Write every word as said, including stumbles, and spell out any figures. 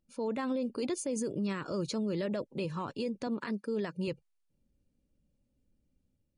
phố đang lên quỹ đất xây dựng nhà ở cho người lao động để họ yên tâm an cư lạc nghiệp.